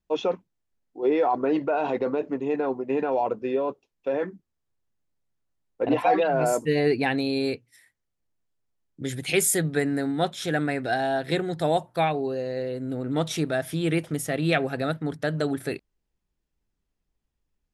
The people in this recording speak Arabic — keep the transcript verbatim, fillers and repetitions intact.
ستاشر، وايه عمالين بقى هجمات من هنا ومن هنا وعرضيات، فاهم؟ انا فدي فاهمك، حاجه. بس يعني مش بتحس بان الماتش لما يبقى غير متوقع، وانه الماتش يبقى فيه رتم سريع وهجمات مرتدة والفرق